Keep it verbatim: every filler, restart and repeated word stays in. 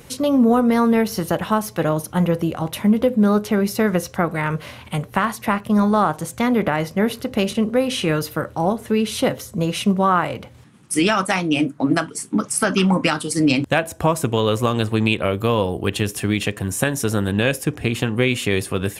Positioning more male nurses at hospitals under the Alternative Military Service Program and fast-tracking a law to standardize nurse-to-patient ratios for all three shifts nationwide. That's possible as long as we meet our goal, which is to reach a consensus on the nurse-to-patient ratios for the three